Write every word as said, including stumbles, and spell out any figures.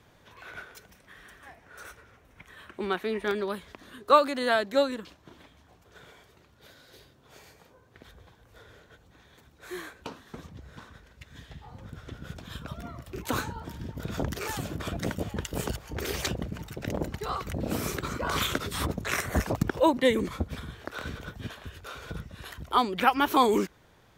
Well, my friend's running away. Go get his dad. Go get him. Oh, damn. I'm gonna drop my phone.